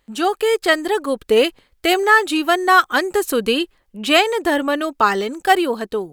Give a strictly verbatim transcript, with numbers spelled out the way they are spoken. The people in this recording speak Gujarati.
જો કે, ચંદ્રગુપ્તે તેમના જીવનના અંત સુધી જૈન ધર્મનું પાલન કર્યું હતું.